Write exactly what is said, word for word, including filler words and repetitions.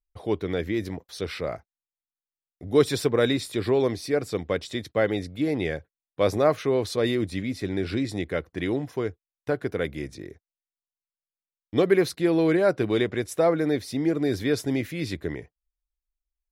охоты на ведьм в США. Гости собрались с тяжелым сердцем почтить память гения, познавшего в своей удивительной жизни как триумфы, так и трагедии. Нобелевские лауреаты были представлены всемирно известными физиками,